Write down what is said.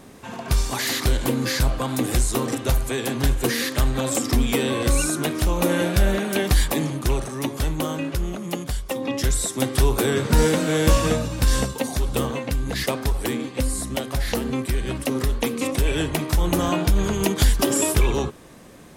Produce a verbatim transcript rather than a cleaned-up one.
عشق این شبم هزار دفعه نوشتم از روی اسم توه، انگار روح من تو جسم توه. با خودم این شب و هی اسم قشنگ تو رو دیکته میکنم.